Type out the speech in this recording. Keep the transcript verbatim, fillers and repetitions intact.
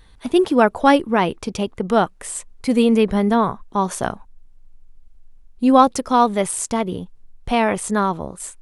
I think you are quite right to take the books to the Indépendant also. You ought to call this study Paris novels.